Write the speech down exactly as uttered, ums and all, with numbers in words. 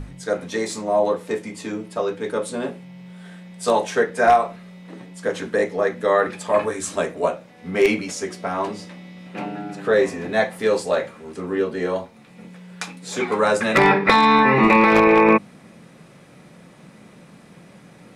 It's got the Jason Lawler fifty-two Tele pickups in it. It's all tricked out. It's got your Bakelite guard. The guitar weighs like, what, maybe six pounds. It's crazy. The neck feels like the real deal. Super resonant.